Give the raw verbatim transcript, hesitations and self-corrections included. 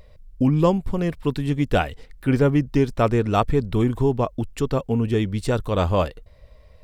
উল্লম্ফনের প্রতিযোগিতায়, ক্রীড়াবিদদের তাদের লাফের দৈর্ঘ্য বা উচ্চতা অনুযায়ী বিচার করা হয়।